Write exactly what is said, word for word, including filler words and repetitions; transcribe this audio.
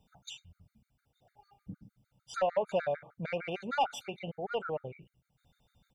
So, okay, maybe he's not speaking literally.